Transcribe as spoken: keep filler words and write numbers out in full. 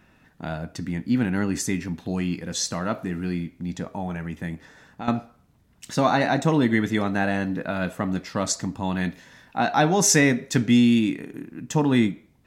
uh, to be an, even an early stage employee at a startup. They really need to own everything. Um, so I, I totally agree with you on that end uh, from the trust component. I, I will say, to be totally